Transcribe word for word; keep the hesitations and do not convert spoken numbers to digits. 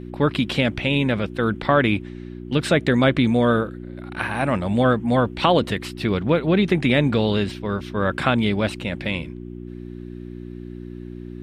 quirky campaign of a third party, looks like there might be more, I don't know, more more politics to it. What what do you think the end goal is for, for a Kanye West campaign?